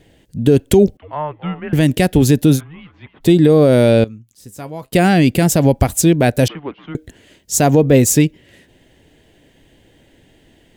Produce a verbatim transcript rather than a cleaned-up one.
de taux en deux mille vingt-quatre aux États-Unis. Écoutez, là, euh, c'est de savoir quand et quand ça va partir, ben, attachez votre truc, ça va baisser.